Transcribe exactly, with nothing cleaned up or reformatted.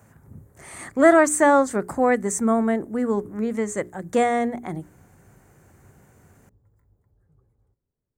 Let ourselves record this moment. We will revisit again and again.